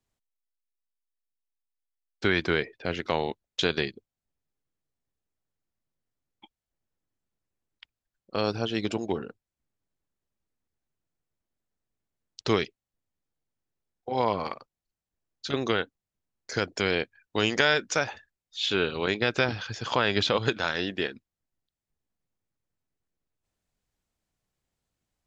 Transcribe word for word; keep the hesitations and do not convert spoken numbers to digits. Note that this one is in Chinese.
对对，他是搞这类的。呃，他是一个中国人。对，哇，中国人，可对，我应该再，是我应该再换一个稍微难一点。